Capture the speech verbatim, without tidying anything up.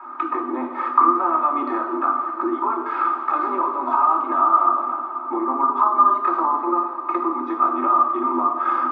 때문에 그런 사람이 돼야 된다. 그래서 이걸 단순히 어떤 과학이나 뭐 이런 걸로 환원시켜서 생각해볼 문제가 아니라 이른바